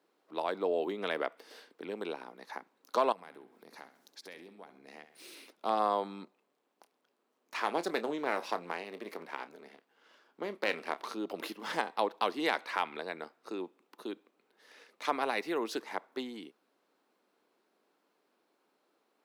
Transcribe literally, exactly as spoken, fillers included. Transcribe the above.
ร้อยโลวิ่งอะไรแบบเป็นเรื่องเป็นราวนะครับก็ลองมาดูนะครับสเตเดียมวันนะฮะถามว่าจำเป็นต้องวิ่งมาราธอนไหมอันนี้เป็นคำถามนึงนะฮะไม่เป็นครับคือผมคิดว่าเอาเอาที่อยากทำแล้วกันเนาะคือคือทำอะไรที่เรารู้สึกแฮปปี้